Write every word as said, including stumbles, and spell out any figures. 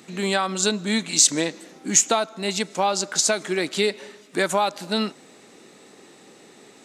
Dünyamızın büyük ismi Üstad Necip Fazıl Kısakürek'i vefatının